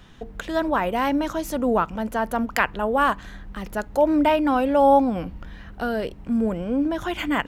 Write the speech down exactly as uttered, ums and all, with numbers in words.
เคลื่อนไหวได้ไม่ค่อยสะดวกมันจะจำกัดแล้วว่าอาจจะก้มได้น้อยลงเออหมุนไม่ค่อยถนัด